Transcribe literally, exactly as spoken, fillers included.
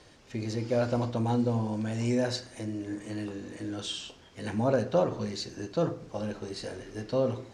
Fíjese que ahora estamos tomando medidas en, en, el, en, los, en las moras de todos los judici- de todos los poderes judiciales, de todos los